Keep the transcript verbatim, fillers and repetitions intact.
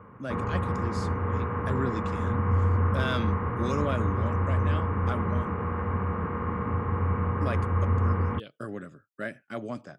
like I could lose some weight. I really can. Um, what do I want right now? I want like a burger, yeah, or whatever, right? I want that.